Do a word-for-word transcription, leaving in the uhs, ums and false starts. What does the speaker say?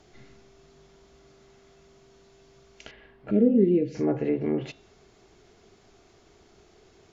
Король Лев смотреть мультик.